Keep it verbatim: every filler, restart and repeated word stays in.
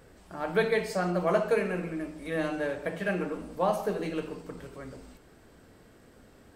Advocate சார்ந்த வழக்கறிஞர்களின் அந்த கட்டிடங்களும் வாஸ்து விதிகளுக்கு உட்பட்டிருக்க வேண்டும்.